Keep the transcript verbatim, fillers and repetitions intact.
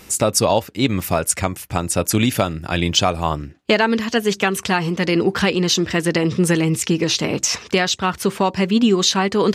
dazu auf, ebenfalls Kampfpanzer zu liefern. Eileen Schallhorn. Ja, damit hat er sich ganz klar hinter den ukrainischen Präsidenten Selenskyj gestellt. Der sprach zuvor per Videoschalte und